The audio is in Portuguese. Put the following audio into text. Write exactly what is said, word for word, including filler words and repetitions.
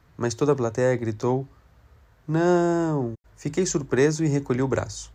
mas toda a plateia gritou: "Não!". Fiquei surpreso e recolhi o braço.